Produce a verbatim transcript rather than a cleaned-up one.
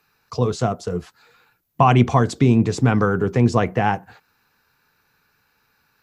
close-ups of body parts being dismembered or things like that.